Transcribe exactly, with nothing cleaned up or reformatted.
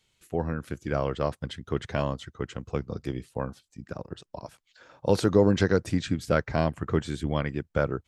four hundred fifty dollars off. Mention Coach Collins or Coach Unplugged. They'll give you four hundred fifty dollars off. Also, go over and check out teach hoops dot com for coaches who want to get better.